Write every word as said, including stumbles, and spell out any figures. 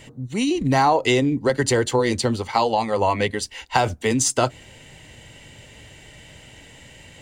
We now in record territory in terms of how long our lawmakers have been stuck.